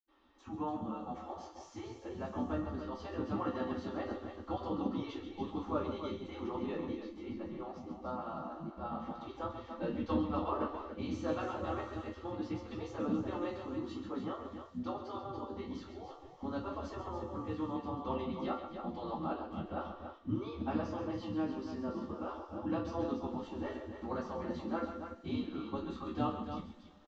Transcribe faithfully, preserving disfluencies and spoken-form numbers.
souvent euh, en France, c'est la campagne présidentielle, et notamment les dernières semaines, quand on oblige autrefois à une égalité, aujourd'hui à une équité, la nuance n'est pas, n'est pas fortuite, hein, euh, du temps de parole, et ça va leur permettre effectivement de s'exprimer, ça va nous permettre, nous citoyens, d'entendre des discours qu'on n'a pas forcément l'occasion d'entendre dans les médias, en temps normal, d'une part, ni à l'Assemblée nationale ou au Sénat d'autre part, où l'absence de proportionnel pour l'Assemblée nationale et le mode de scrutin qui